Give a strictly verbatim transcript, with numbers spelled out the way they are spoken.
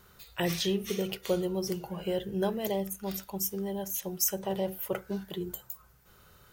A dívida que podemos incorrer não merece nossa consideração se a tarefa for cumprida.